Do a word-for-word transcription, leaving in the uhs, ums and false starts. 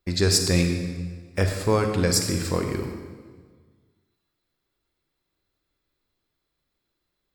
adjusting effortlessly for you.